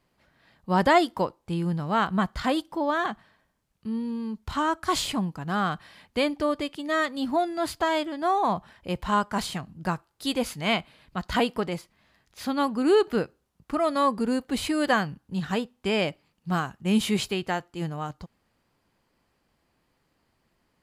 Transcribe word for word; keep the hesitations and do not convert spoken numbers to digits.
和太鼓っていうのは、まあ太鼓はうーんパーカッションかな。伝統的な日本のスタイルのえパーカッション、楽器ですね。まあ太鼓です。そのグループ、プロのグループ集団に入って、まあ練習していたっていうのはと